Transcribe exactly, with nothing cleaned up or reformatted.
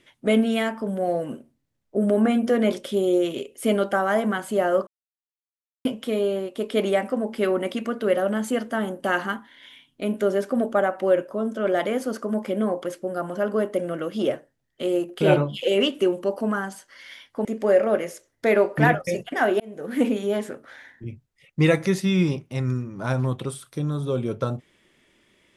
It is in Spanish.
venía como un momento en el que se notaba demasiado que, que querían como que un equipo tuviera una cierta ventaja. Entonces, como para poder controlar eso, es como que no, pues pongamos algo de tecnología eh, que Claro, evite un poco más con tipo de errores. Pero claro, mira que, siguen habiendo y eso. sí. Mira que si en, a nosotros que nos dolió tanto